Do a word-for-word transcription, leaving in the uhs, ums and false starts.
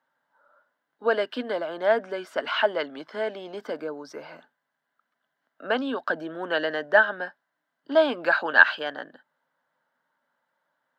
ولكن العناد ليس الحل المثالي لتجاوزه. من يقدمون لنا الدعم لا ينجحون أحيانا.